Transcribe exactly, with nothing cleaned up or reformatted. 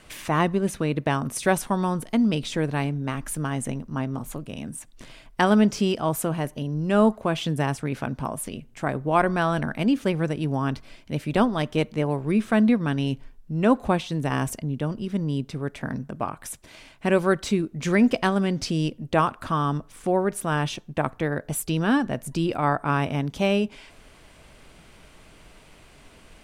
fabulous way to balance stress hormones and make sure that I am maximizing my muscle gains. L M N T also has a no questions asked refund policy. Try watermelon or any flavor that you want, and if you don't like it, they will refund your money, no questions asked, and you don't even need to return the box. Head over to drinklmnt.com forward slash Doctor Estima. That's D R I N K.